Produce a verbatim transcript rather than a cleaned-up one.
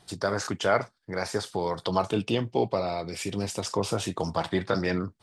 Necesitaba escuchar. Gracias por tomarte el tiempo para decirme estas cosas y compartir también